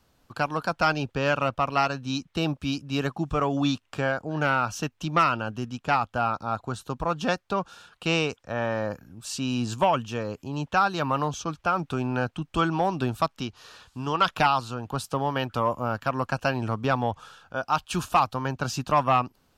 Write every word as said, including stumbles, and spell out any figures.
Carlo Catani per parlare di Tempi di Recupero Week, una settimana dedicata a questo progetto che eh, si svolge in Italia ma non soltanto, in tutto il mondo. Infatti non a caso in questo momento eh, Carlo Catani lo abbiamo eh, acciuffato mentre si trova